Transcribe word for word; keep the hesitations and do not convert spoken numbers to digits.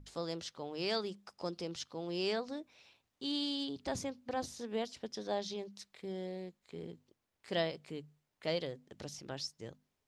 falemos com ele e que contemos com ele, e está sempre de braços abertos para toda a gente que, que, que, que queira aproximar-se dele.